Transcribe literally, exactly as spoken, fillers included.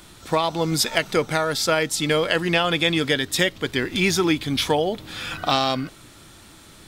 Problems, ectoparasites, you know, every now and again you'll get a tick, but they're easily controlled. Um,